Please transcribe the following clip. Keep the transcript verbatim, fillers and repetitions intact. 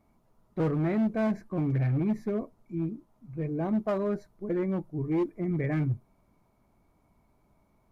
Tormentas con granizo y relámpagos pueden ocurrir en verano.